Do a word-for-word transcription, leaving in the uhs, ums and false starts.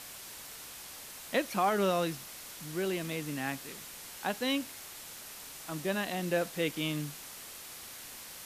It's hard with all these really amazing actors. I think I'm gonna end up picking